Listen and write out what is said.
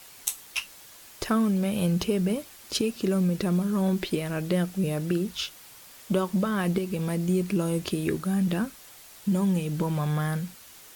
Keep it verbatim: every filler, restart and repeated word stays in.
Taun me Entebbe tye kilomita maromo pyeraadek wiye abic dok bar ndege madit loyo ki Uganda nongo i boma man.